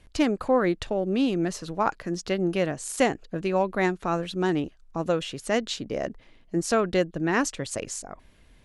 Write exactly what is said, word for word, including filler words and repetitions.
Tim Corey told me Missus Watkins didn't get a cent of the old grandfather's money, although she said she did, and so did the master say so.